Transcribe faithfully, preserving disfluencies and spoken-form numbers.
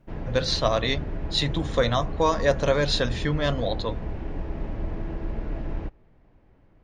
Avversari, si tuffa in acqua e attraversa il fiume a nuoto.